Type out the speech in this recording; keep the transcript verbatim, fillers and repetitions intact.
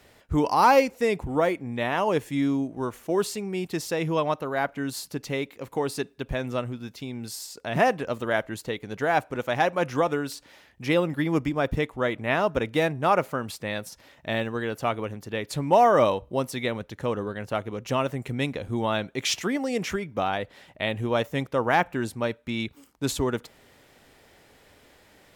who I think right now, if you were forcing me to say who I want the Raptors to take, of course, it depends on who the teams ahead of the Raptors take in the draft. But if I had my druthers, Jalen Green would be my pick right now. But again, not a firm stance. And we're going to talk about him today. Tomorrow, once again with Dakota, we're going to talk about Jonathan Kuminga, who I'm extremely intrigued by and who I think the Raptors might be the sort of